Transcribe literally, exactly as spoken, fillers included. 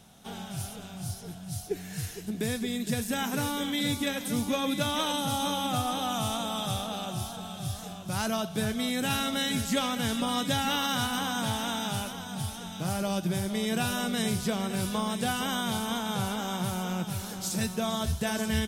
ببین که زهرا میگه تو گودال برات بمیرم ای جان مادر، برات بمیرم ای جان مادر. صدات در